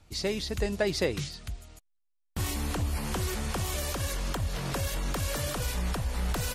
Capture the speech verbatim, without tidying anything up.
seis setenta y seis.